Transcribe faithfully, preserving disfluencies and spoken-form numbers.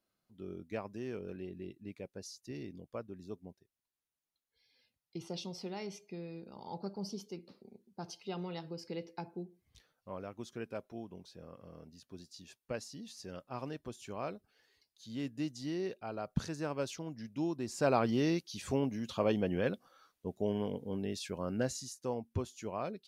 de garder les, les, les capacités et non pas de les augmenter. Et sachant cela, est-ce que, en quoi consiste particulièrement l'ergosquelette à peau ? Alors, l'ergosquelette à peau, donc, c'est un, un dispositif passif, c'est un harnais postural qui est dédié à la préservation du dos des salariés qui font du travail manuel. Donc, on, on est sur un assistant postural